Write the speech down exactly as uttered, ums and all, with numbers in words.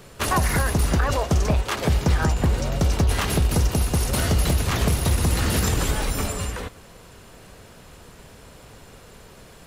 That hurts. I won't miss this time.